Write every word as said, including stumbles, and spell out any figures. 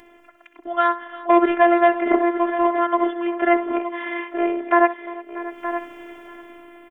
Una rubrica legal que se recoge en los dos mil trece para